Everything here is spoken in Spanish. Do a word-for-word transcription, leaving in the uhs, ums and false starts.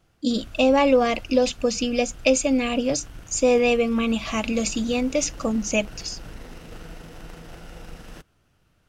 y evaluar los posibles escenarios, se deben manejar los siguientes conceptos.